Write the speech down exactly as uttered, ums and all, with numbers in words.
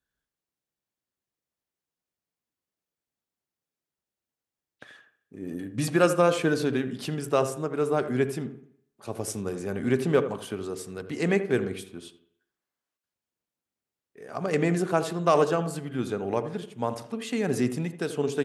Eee, biz biraz daha şöyle söyleyeyim, ikimiz de aslında biraz daha üretim kafasındayız. Yani üretim yapmak istiyoruz aslında. Bir emek vermek istiyoruz. Eee, ama emeğimizin karşılığında alacağımızı biliyoruz yani olabilir. Mantıklı bir şey yani zeytinlik de sonuçta